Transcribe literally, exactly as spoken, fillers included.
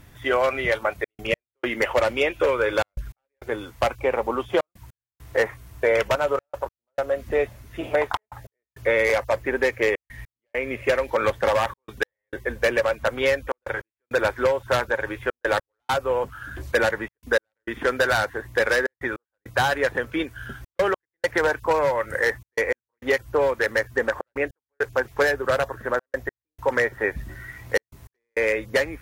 y el mantenimiento y mejoramiento de las del Parque Revolución este, van a durar aproximadamente cinco meses eh, a partir de que ya iniciaron con los trabajos de, de levantamiento, de revisión de las losas, de revisión del arbolado, de la revisión de, la revisión de las este, redes hidrosanitarias, en fin, todo lo que tiene que ver con este, el proyecto de, me, de mejoramiento puede, puede durar aproximadamente cinco meses. Este, ya iniciaron